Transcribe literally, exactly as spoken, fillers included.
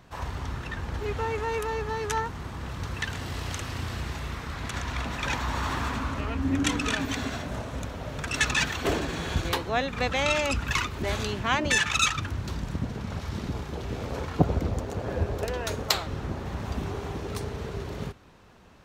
Il va, il va, il va, il va, il va. Llegó el bebé de mi honey.